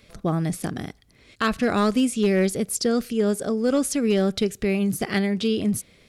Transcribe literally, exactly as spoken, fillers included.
Wellness Summit. After all these years, it still feels a little surreal to experience the energy and